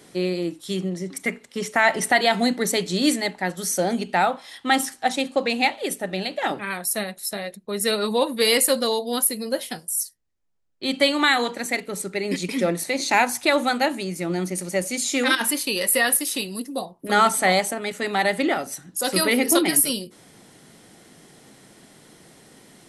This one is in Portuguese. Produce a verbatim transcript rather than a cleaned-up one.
eh, que, que está, estaria ruim por ser Disney, né? Por causa do sangue e tal. Mas achei que ficou bem realista, bem legal. Ah, certo, certo. Pois eu, eu vou ver se eu dou uma segunda chance. E tem uma outra série que eu super indico de olhos fechados, que é o WandaVision, né? Não sei se você assistiu. Ah, assisti. Essa eu assisti. Muito bom. Foi muito Nossa, bom. essa também foi maravilhosa. Só que eu, Super só que recomendo. assim,